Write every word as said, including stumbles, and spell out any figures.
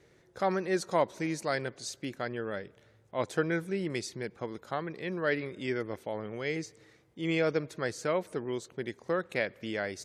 Comment is called. Please line up to speak on your right. Alternatively, you may submit public comment in writing in either of the following ways. Email them to myself, the Rules Committee Clerk, at V I